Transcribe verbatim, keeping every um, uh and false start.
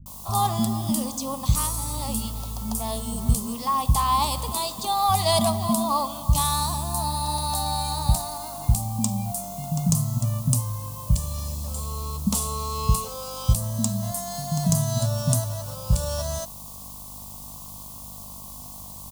ជួនហើយនៅឡើយតែថ្ងៃចូលរោងការ